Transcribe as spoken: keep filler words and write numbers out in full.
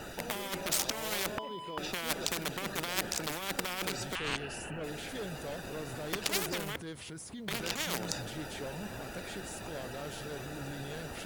The story of it's in the book of Acts and the work of the Holy Spirit. Jest święto, rozdaje prezenty wszystkim dzieciom, a tak się składa, że w Lublinie